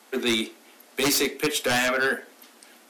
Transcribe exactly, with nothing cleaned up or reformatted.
the basic pitch diameter